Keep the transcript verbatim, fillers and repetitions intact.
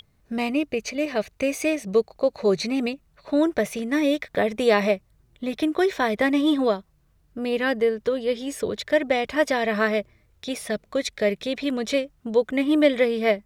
मैंने पिछले हफ्ते से इस बुक को खोजने में ख़ून पसीना एक कर दिया है, लेकिन कोई फायदा नहीं हुआ। मेरा दिल तो यही सोचकर बैठा जा रहा है कि सब कुछ करके भी मुझे बुक नहीं मिल रही है।